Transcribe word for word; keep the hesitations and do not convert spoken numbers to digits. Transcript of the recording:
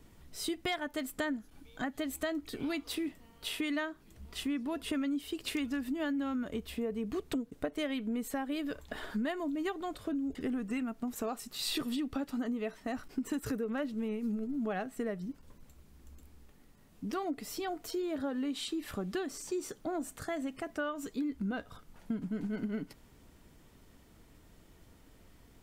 Super, Athelstan. Athelstan, où es-tu? Tu es là. Tu es beau, tu es magnifique, tu es devenu un homme et tu as des boutons. Pas terrible, mais ça arrive même au meilleur d'entre nous. Et le dé maintenant pour savoir si tu survis ou pas à ton anniversaire. C'est très dommage, mais bon, voilà, c'est la vie. Donc, si on tire les chiffres de six, onze, treize et quatorze, il meurt.